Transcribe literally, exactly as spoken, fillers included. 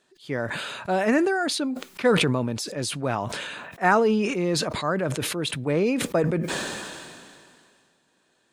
here. Uh, and then there are some character moments as well. Allie is a part of the first wave, but but